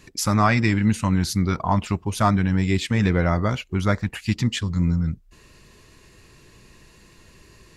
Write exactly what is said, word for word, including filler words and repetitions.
Sanayi devrimi sonrasında antroposen döneme geçmeyle beraber özellikle tüketim çılgınlığının